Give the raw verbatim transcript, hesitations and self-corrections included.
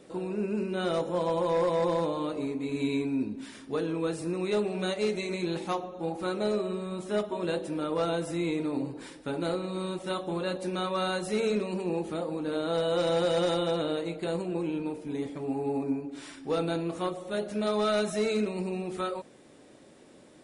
كنا غائبين والوزن يومئذ الحق فمن ثقلت موازينه فمن ثقلت موازينه فأولئك هم المفلحون ومن خفت موازينه فأولئك